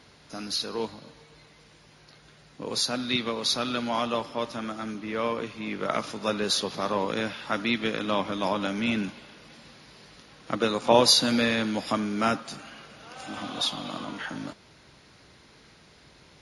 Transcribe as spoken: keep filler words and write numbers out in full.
تنصره و اصلی و اسلم علی خاتم انبیائه و افضل سفرائه حبیب اله العالمین ابی القاسم محمد اللهم صل علی محمد.